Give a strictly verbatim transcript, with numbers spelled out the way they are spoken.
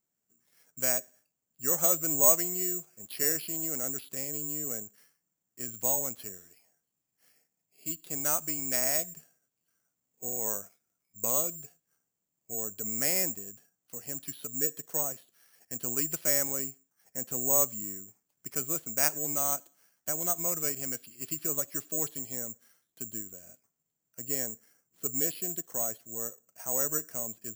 That your husband loving you and cherishing you and understanding you and is voluntary. He cannot be nagged or bugged or demanded for him to submit to Christ and to lead the family and to love you. Because listen, that will not that will not motivate him if, if he feels like you're forcing him to do that. Again, submission to Christ, where however it comes, is